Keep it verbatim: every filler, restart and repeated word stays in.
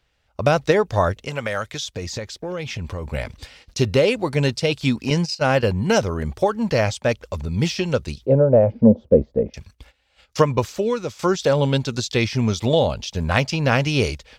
about their part in America's space exploration program. Today, we're going to take you inside another important aspect of the mission of the International Space Station. From before the first element of the station was launched in nineteen ninety-eight